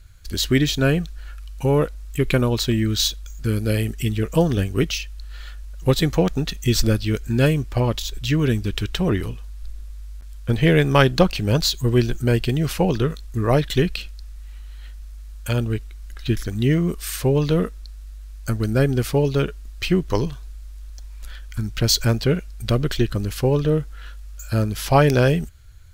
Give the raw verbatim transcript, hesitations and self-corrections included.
the Swedish name, or you can also use the name in your own language. What's important is that you name parts during the tutorial. And here in My Documents we will make a new folder. We right click and we click the New Folder and we name the folder Pupil and press Enter. Double click on the folder and file name.